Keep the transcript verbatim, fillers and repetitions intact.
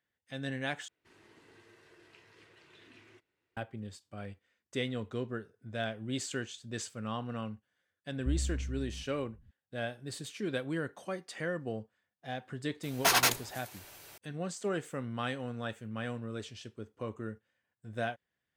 And then it actually Happiness by Daniel Gilbert that researched this phenomenon. And the research really showed that this is true, that we are quite terrible at predicting what will make us happy. And one story from my own life and my own relationship with poker that